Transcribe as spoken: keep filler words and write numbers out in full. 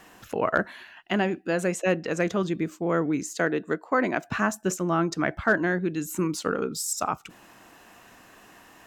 for. And I, as I said, as I told you before we started recording, I've passed this along to my partner who did some sort of software